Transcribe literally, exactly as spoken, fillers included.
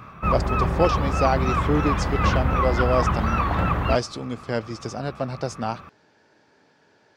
Was du dir vorstellst, wenn ich sage, die Vögel zwitschern oder sowas, dann weißt du ungefähr, wie sich das anhört. Wann hat das nach?